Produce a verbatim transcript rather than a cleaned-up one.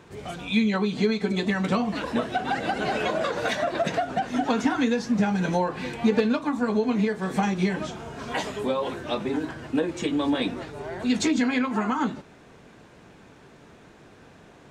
Uh, you and your wee Huey couldn't get near him at all. Well, tell me this and tell me no more. You've been looking for a woman here for five years. Well, I've been now changed my mind. You've changed your mind looking for a man?